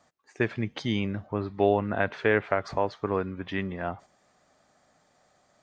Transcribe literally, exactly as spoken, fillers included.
Stephanie Keene was born at Fairfax Hospital in Virginia.